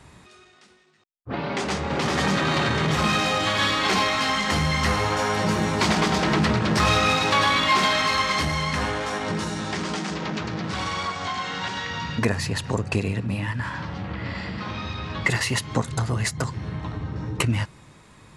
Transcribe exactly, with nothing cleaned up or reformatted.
Gracias por quererme, Ana. Gracias por todo esto que me ha